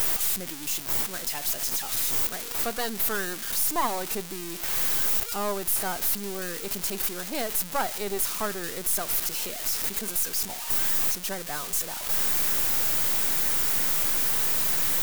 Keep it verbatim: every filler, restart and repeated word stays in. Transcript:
maybe we should right. attach that to tough. Right. But then for small, it could be, oh, it's got fewer, it can take fewer hits, but it is harder itself to hit because it's so small. So try to balance it out.